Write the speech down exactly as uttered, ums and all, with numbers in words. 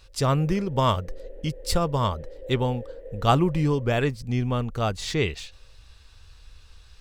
চান্দিল বাঁধ, ইছা বাঁধ এবং গালুডিহ ব্যারাজের নির্মাণ কাজ শেষ।